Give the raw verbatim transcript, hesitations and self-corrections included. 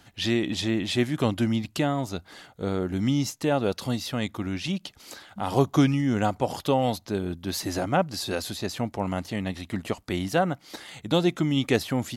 J'ai, j'ai, j'ai vu qu'en deux mille quinze, euh, le ministère de la Transition écologique a reconnu l'importance de, de ces A M A P, de ces associations pour le maintien d'une agriculture paysanne. Et dans des communications officielles,